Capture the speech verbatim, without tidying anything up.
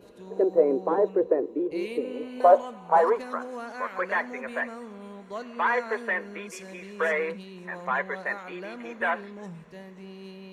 Contain five percent D D T plus pyrethrin for quick-acting effect. five percent D D T spray and five percent D D T dust